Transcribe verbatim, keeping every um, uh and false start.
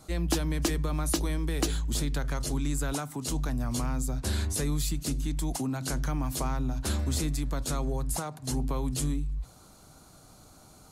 Mja mebeba maskwembe, ushaitaka kuliza alafu tukanyamaza. Sai ushiki kitu unaka kama fala, ushajipata WhatsApp group ujui.